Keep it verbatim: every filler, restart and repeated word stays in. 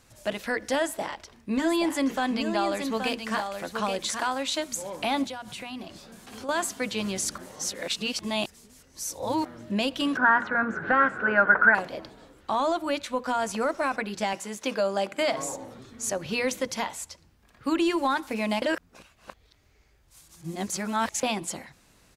But if HURT does that, millions in funding dollars will get cut for college scholarships and job training. Plus, Virginia's schools are making classrooms vastly overcrowded, all of which will cause your property taxes to go like this. So here's the test. Who do you want for your next answer?